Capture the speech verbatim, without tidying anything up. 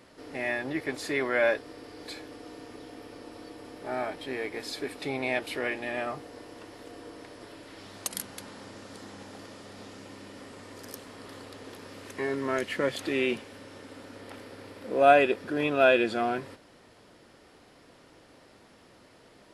And you can see we're at, oh gee, I guess fifteen amps right now. And my trusty light, green light is on.